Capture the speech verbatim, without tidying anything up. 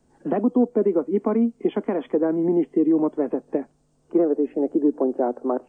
Legutóbb pedig az Ipari és a Kereskedelmi Minisztériumot vezette. Kinevezésének időpontját már